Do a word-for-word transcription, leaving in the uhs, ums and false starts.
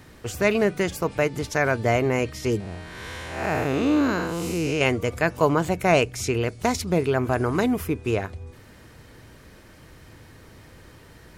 Στέλνετε στο πέντε σαράντα ένα εξήντα. έντεκα κόμμα δεκαέξι λεπτά συμπεριλαμβανομένου ΦΠΑ.